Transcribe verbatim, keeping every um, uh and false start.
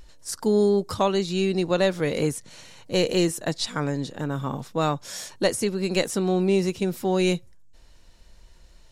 school, college, uni, whatever it is, it is a challenge and a half. Well, let's see if we can get some more music in for you.